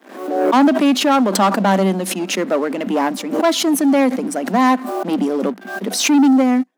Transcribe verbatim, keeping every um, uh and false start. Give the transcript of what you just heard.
on the Patreon. We'll talk about it in the future, but we're going to be answering questions in there, things like that, maybe a little bit of streaming there.